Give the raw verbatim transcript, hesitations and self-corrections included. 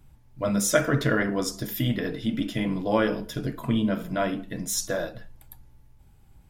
When the secretary was defeated, he became loyal to the Queen of Night instead.